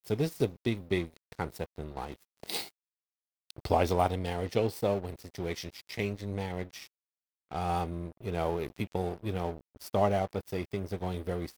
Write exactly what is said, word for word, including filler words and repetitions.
So this is a big, big concept in life. Applies a lot in marriage also, when situations change in marriage. Um, you know, people, you know, start out, let's say things are going very